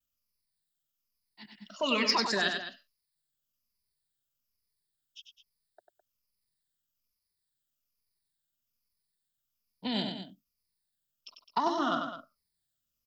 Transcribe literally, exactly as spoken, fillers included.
后轮翘起来。嗯啊，